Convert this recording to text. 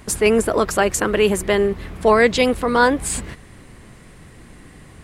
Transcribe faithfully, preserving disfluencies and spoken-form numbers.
Things that looks like somebody has been foraging for months.